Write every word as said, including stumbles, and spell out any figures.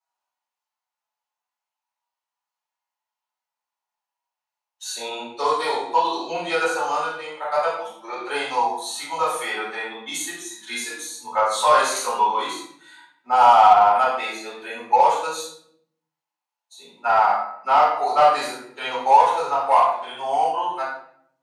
Sim, então eu tenho todo um dia da semana eu tenho para cada músculo. Eu treino segunda-feira, eu treino bíceps e tríceps, no caso só esses são dolores. Na, na terça eu treino costas, sim, na, na, na terça eu treino costas, na quarta eu treino ombro, na